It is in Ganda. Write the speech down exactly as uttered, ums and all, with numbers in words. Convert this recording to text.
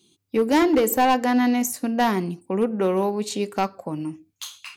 Uganda esalagana ne Sudan ku ludda olw'obukiikakkono.